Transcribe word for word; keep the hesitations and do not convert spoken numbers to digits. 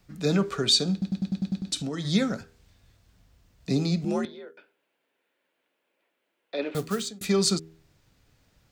then a person needs more yira. They need more yira. And if a person feels as